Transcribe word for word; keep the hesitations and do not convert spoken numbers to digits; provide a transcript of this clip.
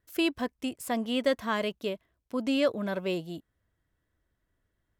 സൂഫി ഭക്തി സംഗീതധാരയ്ക്ക് പുതിയ ഉണർവ്വേകി.